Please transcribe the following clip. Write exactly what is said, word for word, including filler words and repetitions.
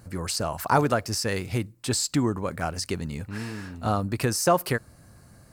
of yourself. I would like to say, hey, just steward what God has given you. Mm. Um, because self-care